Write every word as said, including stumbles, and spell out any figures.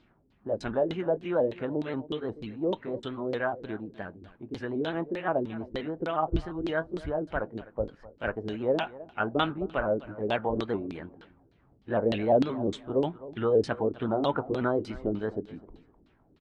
La Asamblea Legislativa de aquel momento decidió que eso no era prioritario y que se le iban a entregar al Ministerio de Trabajo y Seguridad Social para que, para que se diera al Bambi para entregar bonos de vivienda. La realidad nos mostró lo desafortunado que fue una decisión de ese tipo.